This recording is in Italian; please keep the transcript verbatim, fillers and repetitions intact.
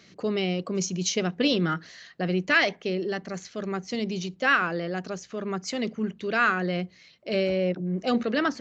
come come si diceva prima, la verità è che la trasformazione digitale, la trasformazione culturale, ehm, è un problema